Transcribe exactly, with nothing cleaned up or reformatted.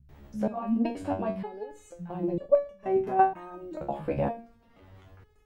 So I've mixed up my colours, I'm going to wet the paper and off we go.